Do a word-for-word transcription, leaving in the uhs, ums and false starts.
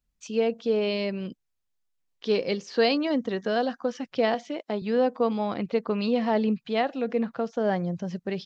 decía que, mm, que el sueño, entre todas las cosas que hace, ayuda como, entre comillas, a limpiar lo que nos causa daño. Entonces, por